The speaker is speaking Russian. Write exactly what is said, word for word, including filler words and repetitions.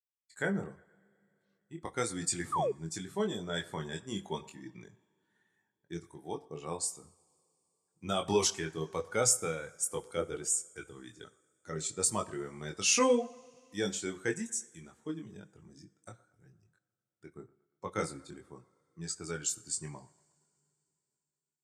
камеру и показываю телефон. На телефоне, на айфоне одни иконки видны. Я такой, вот, пожалуйста. На обложке этого подкаста стоп-кадр из этого видео. Короче, досматриваем мы это шоу. Я начинаю выходить, и на входе меня тормозит охранник. Такой, показывай телефон. Мне сказали, что ты снимал.